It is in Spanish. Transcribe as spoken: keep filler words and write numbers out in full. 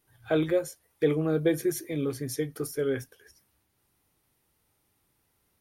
Algas y algunas veces en los insectos terrestres.